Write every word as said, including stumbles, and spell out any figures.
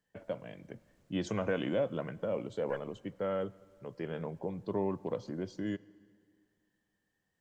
Exactamente. Y es una realidad lamentable. O sea, van al hospital, no tienen un control, por así decir,